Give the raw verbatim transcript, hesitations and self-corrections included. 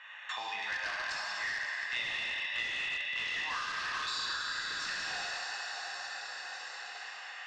Colby's right now what's on here. If, if, if you are a simple